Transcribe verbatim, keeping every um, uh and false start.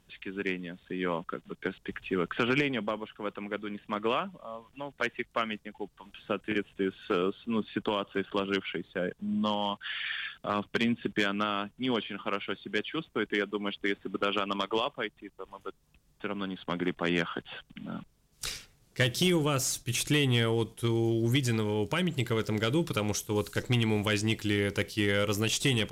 с точки зрения, с ее как бы перспективы. К сожалению, бабушка в этом году не смогла ну, пойти к памятнику в соответствии с, с ну, ситуацией сложившейся, но в принципе она не очень хорошо себя чувствует, и я думаю, что если бы даже она могла пойти, то мы бы все равно не смогли поехать. Да. Какие у вас впечатления от увиденного памятника в этом году? Потому что вот как минимум возникли такие разночтения по